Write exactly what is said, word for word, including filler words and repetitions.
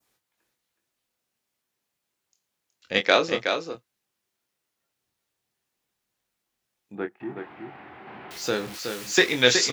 Em casa? Em casa? Daqui? Daqui? Certo, certo. Sim, neste